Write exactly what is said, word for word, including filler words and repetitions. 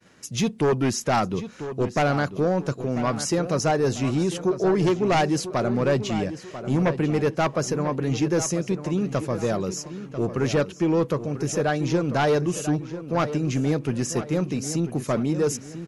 de todo o estado. O Paraná conta com novecentas áreas de risco ou irregulares para moradia. Em uma primeira etapa serão abrangidas cento e trinta favelas. O projeto piloto acontecerá em Jandaia do Sul, com atendimento de setenta e cinco famílias